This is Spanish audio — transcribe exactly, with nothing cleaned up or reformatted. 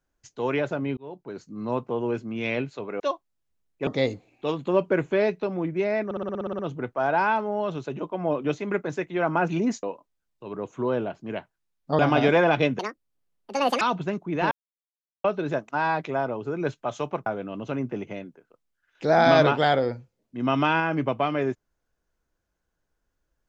historias, amigo, pues no todo es miel sobre todo. Okay. Todo, todo perfecto, muy bien, no, no, no, no, nos preparamos, o sea, yo como, yo siempre pensé que yo era más listo sobre Ofluelas, mira, okay. La mayoría de la gente, ¿no? Entonces decían, ah, pues ten cuidado, otros decían, ah, claro, a ustedes les pasó por saber, no, no son inteligentes. Claro, mi mamá, claro. Mi mamá, mi papá me decían,